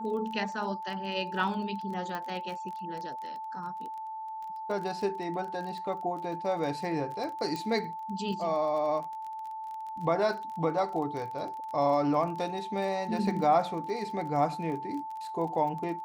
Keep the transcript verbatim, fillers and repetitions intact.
Court कैसा होता है? ग्राउंड में खेला जाता है? कैसे खेला जाता है? कहाँ पे? इसका जैसे टेबल टेनिस का कोर्ट रहता है वैसे ही रहता है, पर इसमें जी, जी। आ, बड़ा बड़ा कोर्ट रहता है। और लॉन टेनिस में हुँ, जैसे हुँ। घास होती है, इसमें घास नहीं होती। इसको कंक्रीट